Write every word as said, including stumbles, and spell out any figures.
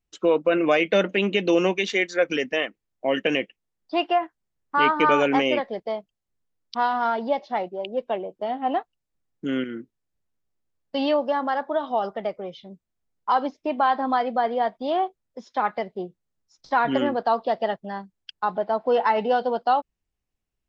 इसको अपन व्हाइट और पिंक के दोनों के शेड्स रख लेते हैं, ऑल्टरनेट, ठीक है। हाँ एक के हाँ बगल में ऐसे एक। रख लेते हैं। हाँ हाँ ये अच्छा आइडिया, ये कर लेते हैं, है ना। हम्म। तो ये हो गया हमारा पूरा हॉल का डेकोरेशन। अब इसके बाद हमारी बारी आती है स्टार्टर की। स्टार्टर में हम्म। बताओ क्या क्या रखना है, आप बताओ, कोई आइडिया हो तो बताओ।